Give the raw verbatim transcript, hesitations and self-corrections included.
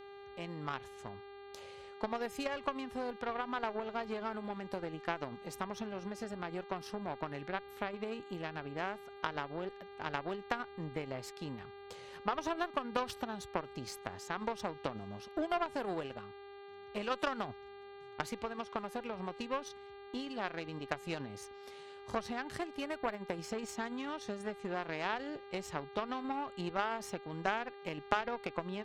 en marzo. Como decía al comienzo del programa, la huelga llega en un momento delicado. Estamos en los meses de mayor consumo, con el Black Friday y la Navidad a la, vuel- a la vuelta de la esquina. Vamos a hablar con dos transportistas, ambos autónomos. Uno va a hacer huelga, el otro no. Así podemos conocer los motivos y las reivindicaciones. José Ángel tiene cuarenta y seis años, es de Ciudad Real, es autónomo y va a secundar el paro que comienza